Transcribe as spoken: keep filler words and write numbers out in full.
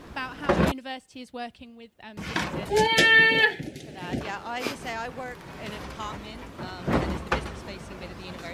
about how the university is working with um, businesses? For that, yeah, I would say I work in a department um, that is the business facing bit of the university.